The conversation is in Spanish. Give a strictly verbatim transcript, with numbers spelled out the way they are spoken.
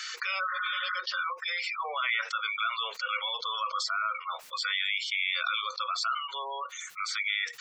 Claro, yo pensaba, ok, dije como, ay, ya está temblando, un terremoto va a pasar, no, o sea, yo dije, algo está pasando, no sé qué,